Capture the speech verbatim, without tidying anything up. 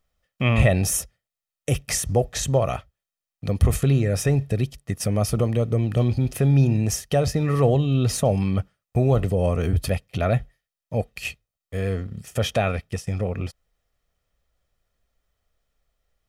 Mm. Hens Xbox bara. De profilerar sig inte riktigt som, alltså de, de, de förminskar sin roll som hårdvaruutvecklare och eh, förstärker sin roll.